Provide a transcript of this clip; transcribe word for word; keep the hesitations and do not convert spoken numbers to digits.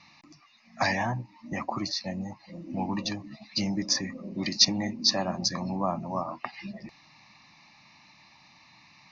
Ayan yakurikiranye mu buryo bwimbitse buri kimwe cyaranze umubano wabo